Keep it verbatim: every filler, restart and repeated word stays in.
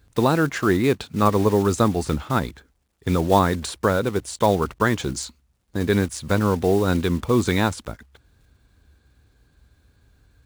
The latter tree it not a little resembles in height, in the wide spread of its stalwart branches, and in its venerable and imposing aspect.